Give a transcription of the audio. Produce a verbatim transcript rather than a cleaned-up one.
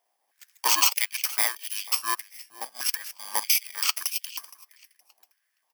Es ist digital illustriert und nicht auf den Monster ausgerichtet.